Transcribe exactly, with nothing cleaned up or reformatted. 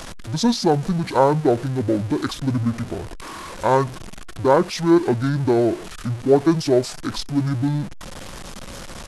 This is something which I am talking about, the explainability part. And that's where again the importance of explainable